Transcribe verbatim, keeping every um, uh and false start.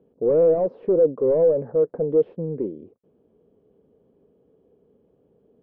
Where else should a girl in her condition be?